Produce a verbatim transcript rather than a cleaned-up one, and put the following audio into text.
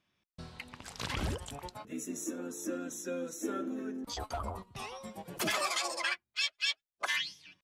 This is so, so, so, so good.